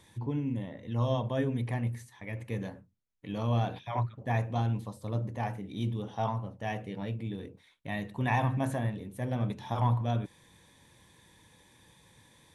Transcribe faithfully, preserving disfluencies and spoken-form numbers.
يكون اللي هو بايو ميكانيكس حاجات كده، اللي هو الحركة بتاعت بقى المفصلات بتاعت الإيد والحركة بتاعت الرجل. يعني تكون عارف مثلا الإنسان لما بيتحرك بقى